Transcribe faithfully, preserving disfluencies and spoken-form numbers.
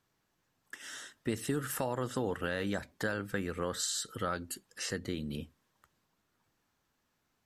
Beth yw'r ffordd orau i atal feirws rhag lledaenu?